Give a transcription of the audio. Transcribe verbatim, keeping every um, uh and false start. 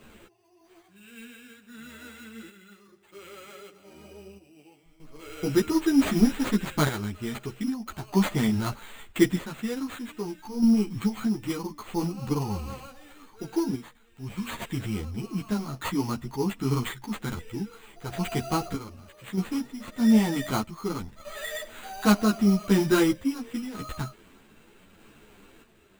Ο Μπέτχοβεν συνέθεσε τις παραλλαγές το χίλια οκτακόσια ένα και τις αφιέρωσε στον κόμι Johann Georg von Browne. Ο κόμις που ζούσε στη Βιέννη ήταν αξιωματικός του ρωσικού στρατού, καθώς και πάτρονας της συνθέτης στα νεανικά του χρόνια. Κατά την πενταετία χίλια επτακόσια